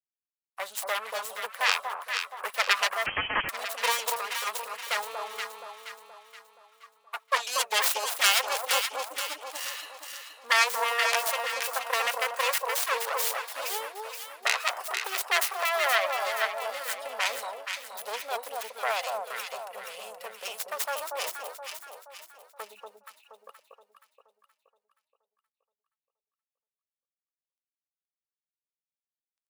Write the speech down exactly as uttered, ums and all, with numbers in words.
A gente dorme dentro do carro, porque a barraca é muito grande, então a gente não fica tão acolhida, assim, sabe? Mas normalmente a gente tá pronta pra três pessoas. Aqui, barraca sempre tem espaço maior, né? Já tem gente mais, uns dois metros e quarenta de comprimento, é bem espaçado mesmo.